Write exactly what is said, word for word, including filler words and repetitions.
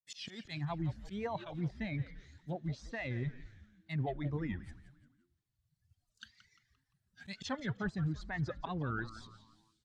shaping how we feel, how we think, what we say, and what we believe. Show me a person who spends hours